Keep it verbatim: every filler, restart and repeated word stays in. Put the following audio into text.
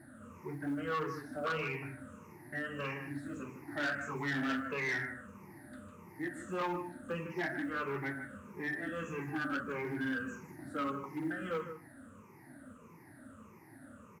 with the mills swayed and uh, you see the cracks of wind right there. It's still been kept together, but it, it is as hard as it is. So you may have